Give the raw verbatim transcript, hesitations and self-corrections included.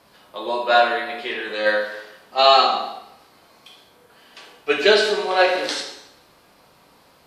a low battery indicator there. Um, but just from what I can